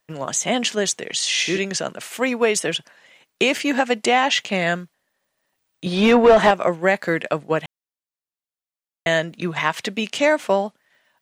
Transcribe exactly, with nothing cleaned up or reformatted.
in Los Angeles. There's shootings on the freeways. There's, if you have a dash cam, you will have a record of what happened. And you have to be careful